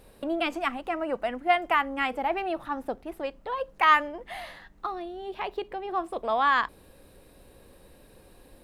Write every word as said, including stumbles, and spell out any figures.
นี่ไงฉันอยากให้แกมาอยู่เป็นเพื่อนกันไงจะได้ไม่มีความสุขที่สวิตด้วยกันโอ้ยแค่คิดก็มีความสุขแล้วอะ